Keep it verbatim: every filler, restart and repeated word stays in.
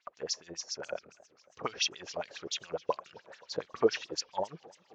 this is uh, push is like switching on a button, so push is on,